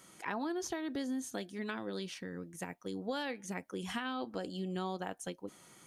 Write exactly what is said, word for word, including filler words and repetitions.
I want to start a business. Like, you're not really sure exactly what, exactly how, but you know that's like what